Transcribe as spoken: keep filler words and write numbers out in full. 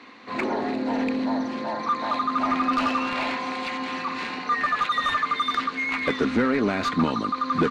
At the very last moment, the